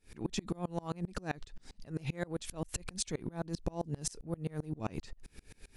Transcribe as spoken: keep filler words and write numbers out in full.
which had grown long in neglect, and the hair which fell thick and straight round his baldness, were nearly white.